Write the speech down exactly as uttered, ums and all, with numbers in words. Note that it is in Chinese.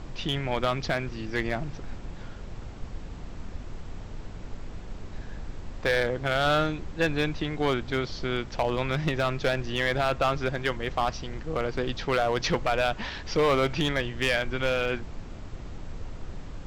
听某张专辑这个样子。对，可能认真听过的就是草东的那张专辑，因为他当时很久没发新歌了，所以一出来我就把它所有都听了一遍，真的